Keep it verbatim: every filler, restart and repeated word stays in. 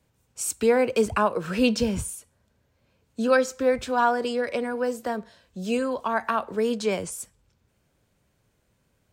Spirit is outrageous. Your spirituality, your inner wisdom, you are outrageous.